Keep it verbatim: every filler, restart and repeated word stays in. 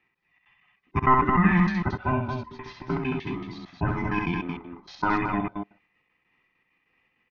There are various proposed explanations for the name Sino.